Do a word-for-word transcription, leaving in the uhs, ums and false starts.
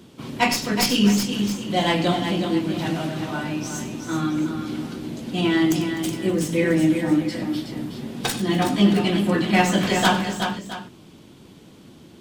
expertise that I don't think we would have otherwise. Um, and, and it was very informative. And I don't think we can afford to pass up this up, this up, this up.